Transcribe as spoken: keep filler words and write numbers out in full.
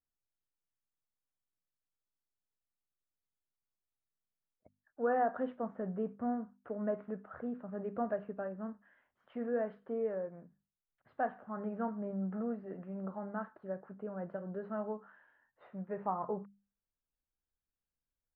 Ouais, après, je pense que ça dépend pour mettre le prix. Enfin, ça dépend parce que, par exemple, si tu veux acheter, euh, je sais pas, je prends un exemple, mais une blouse d'une grande marque qui va coûter, on va dire, deux cents euros, enfin, au